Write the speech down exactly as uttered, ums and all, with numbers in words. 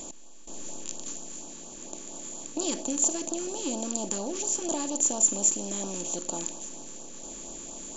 Нет, танцевать не умею, но мне до ужаса нравится осмысленная музыка.